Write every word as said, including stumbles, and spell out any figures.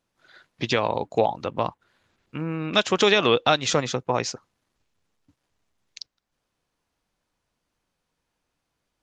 比较广的吧。嗯，那除周杰伦啊，你说你说，不好意思。